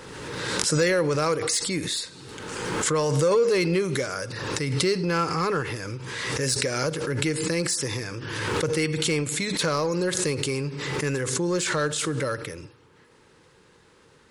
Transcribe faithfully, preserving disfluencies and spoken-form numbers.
So they are without excuse. For although they knew God, they did not honor him as God or give thanks to him, but they became futile in their thinking, and their foolish hearts were darkened.